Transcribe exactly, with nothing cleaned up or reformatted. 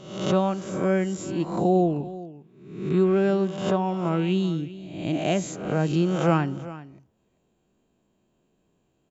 John Ferns E. Cole, Burrell John Marie, and S. Rajendran.